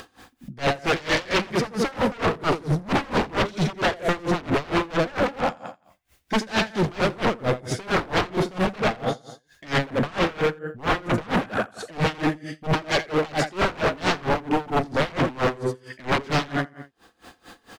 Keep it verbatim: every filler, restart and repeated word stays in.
That's it. It's so important because once you get that first time, you're like, oh, this actually might work. Like the seller wants to sell the house, and the buyer wants to buy the house. And then, you know, I feel like now we're doing these land deals, and we're trying